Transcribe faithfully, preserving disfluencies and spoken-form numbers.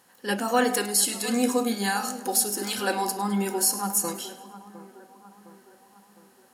La parole est à Monsieur Denis Robiliard pour soutenir l'amendement numéro cent vingt-cinq.